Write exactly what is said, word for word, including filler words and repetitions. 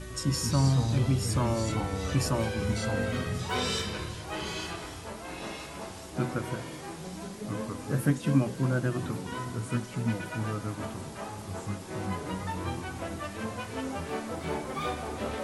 six cents, huit cents, huit cents, huit cents. Tout à fait. Tout à fait. Effectivement, pour l'aller-retour. Effectivement, pour l'aller-retour. Effectivement.